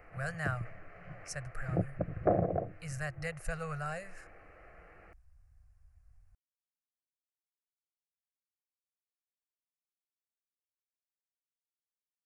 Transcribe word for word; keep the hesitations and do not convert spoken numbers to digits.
Well now, said the Prowler, is that dead fellow alive?